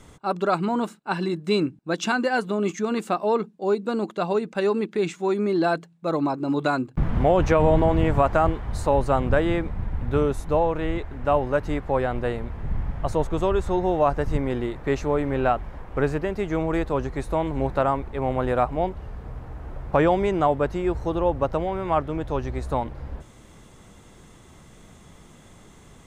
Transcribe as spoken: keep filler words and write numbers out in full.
عبدالرحمانوف اهلی‌الدین و چند از دانشجویان فعال عاید به نکته‌های پیام پیشوای ملت برآمد نمودند. ما جوانان وطن سازنده ایم، دوستدار دولت پاینده ایم. اساسگزار صلح و وحدت ملی، پیشوای ملت، پرزیدنت جمهوری تاجیکستان محترم امامعلی رحمان پیام نوبتی خود را به تمام مردم تاجیکستان